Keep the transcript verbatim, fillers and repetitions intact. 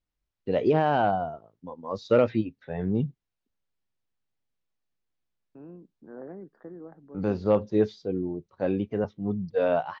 تلاقيها م- مأثرة فيك، فاهمني؟ مم، الأغاني بتخلي الواحد برضه بالظبط، يفصل وتخليه كده في مود